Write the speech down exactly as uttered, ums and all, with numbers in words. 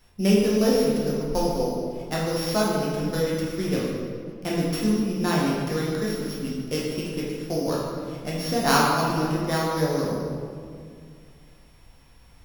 Nathan listened to the proposal and was suddenly converted to freedom, and the two united during Christmas week eighteen fifty-four and set out on the Underground Railroad.